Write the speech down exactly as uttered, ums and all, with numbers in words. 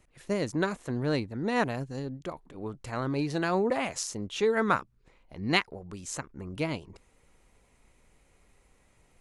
If there's nothing really the matter, the doctor will tell him he's an old ass and cheer him up, and that will be something gained.